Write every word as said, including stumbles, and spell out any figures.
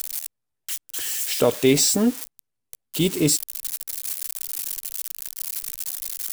Stattdessen geht es